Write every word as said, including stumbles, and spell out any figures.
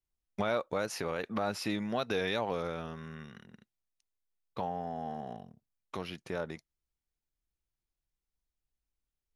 Ouais, ouais, c'est vrai. Bah, c'est moi d'ailleurs, euh, quand, quand j'étais à l'école.